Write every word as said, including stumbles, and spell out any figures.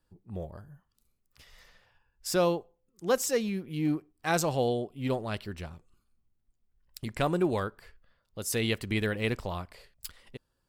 more. So let's say you, you, as a whole, you don't like your job. You come into work. Let's say you have to be there at eight o'clock.